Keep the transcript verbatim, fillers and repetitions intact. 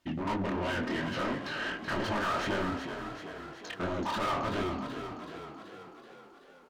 المربى الهوايات يعني فاهم، بحب اتفرج على افلام، قراءة قدم،